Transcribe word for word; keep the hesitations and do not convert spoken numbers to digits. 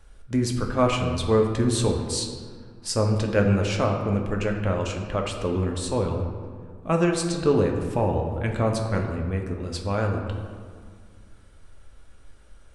These precautions were of two sorts, some to deaden the shock when the projectile should touch the lunar soil, others to delay the fall and consequently make it less violent.